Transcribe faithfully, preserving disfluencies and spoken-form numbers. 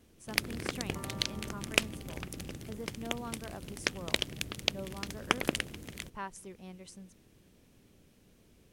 something strange and incomprehensible, as if no longer of this world, no longer earthly, passed through Anderson's